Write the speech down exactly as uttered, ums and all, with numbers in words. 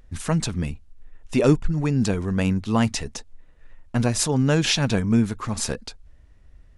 In front of me, the open window remained lighted, and I saw no shadow move across it.